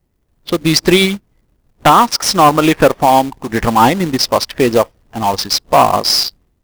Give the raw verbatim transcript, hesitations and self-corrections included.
So these three tasks normally performed to determine in this first phase of analysis pass